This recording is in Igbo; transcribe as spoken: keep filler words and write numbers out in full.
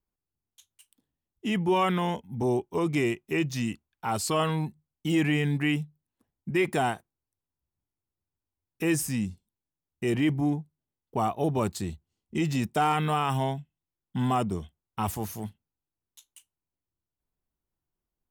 Ibu ọnụ bụ oge eji asọ iri nri dịka esi eribu kwa ụbọchị iji taa anụ ahụ mmadụ afụfụ.